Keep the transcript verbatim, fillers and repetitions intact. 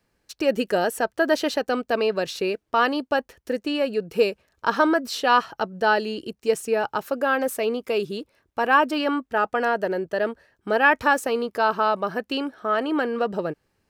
अष्टष्टदधिक सप्तदशशतं तमे वर्षे पानीपत् तृतीययुद्धे अहमद् शाह् अब्दाली इत्यस्य अऴगाण सैनिकैः पराजयं प्रापणादनन्तरं मराठासैनिकाः महतीं हानिमन्वभवन्।